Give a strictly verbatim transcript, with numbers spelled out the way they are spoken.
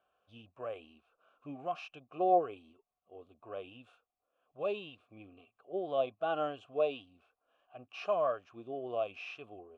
ye brave, who rush to glory or the grave. Wave, Munich, all thy banners wave, and charge with all thy chivalry.